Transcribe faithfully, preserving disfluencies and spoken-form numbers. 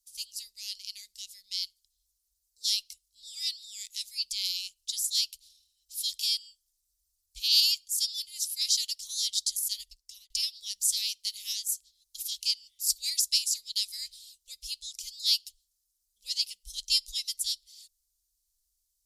things are run in our government, like, more and more every day, just, like, fucking pay someone who's fresh out of college to set up a goddamn website that has a fucking Squarespace or whatever, where people can, like, where they could put the appointments up.